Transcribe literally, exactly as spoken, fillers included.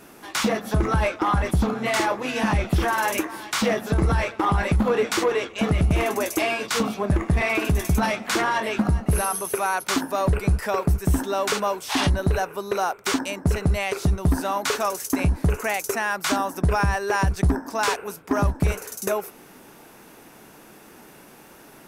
Shed some light on it, so now we hydraulic. Shed some light on it, put it, put it in the air with angels when the pain is like chronic. Zombified, provoking, coax the slow motion to level up the international zone coasting. Crack time zones, the biological clock was broken. No